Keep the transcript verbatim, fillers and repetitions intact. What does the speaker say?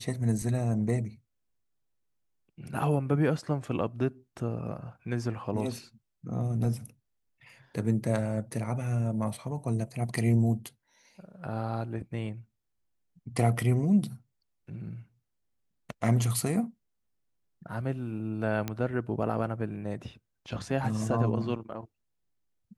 شات منزلها مبابي. لا، هو مبابي اصلا في الابديت آه، نزل نزل. خلاص. اه نزل. طب انت بتلعبها مع اصحابك ولا بتلعب كارير مود؟ آه الاتنين. بتلعب كارير مود؟ مم. عامل شخصية؟ عامل آه، مدرب وبلعب انا بالنادي. شخصية حاسسها تبقى اه. ظلم أوي.